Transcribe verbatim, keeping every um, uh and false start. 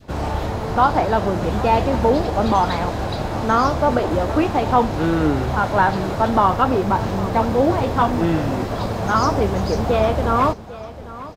Có thể là vừa kiểm tra cái vú của con bò nào nó có bị khuyết hay không, ừ. hoặc là con bò có bị bệnh trong vú hay không, ừ. đó thì mình kiểm tra cái đó.